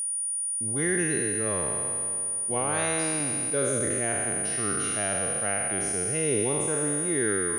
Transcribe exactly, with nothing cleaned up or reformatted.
Where did it go? Why doesn't the Catholic Church have a practice of, hey, once every year,